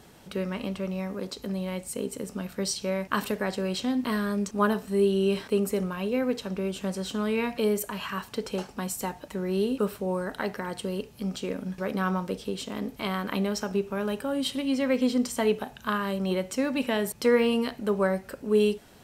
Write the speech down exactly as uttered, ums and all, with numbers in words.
doing my intern year, which in the United States is my first year after graduation. And one of the things in my year, which I'm doing transitional year, is I have to take my step three before I graduate in June. Right now I'm on vacation, and I know some people are like, oh, you shouldn't use your vacation to study, but I needed to because during the work week